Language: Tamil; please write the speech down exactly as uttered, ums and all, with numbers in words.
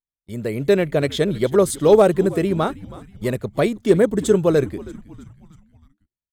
இந்த இன்டர்நெட் கனெக்ஷன் எவ்ளோ ஸ்லோவா இருக்குன்னு தெரியுமா? எனக்கு பைத்தியமே பிடிச்சிரும் போல இருக்கு.